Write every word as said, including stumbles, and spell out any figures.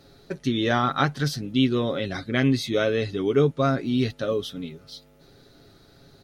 Esta actividad ha trascendido en las grandes ciudades de Europa y Estados Unidos.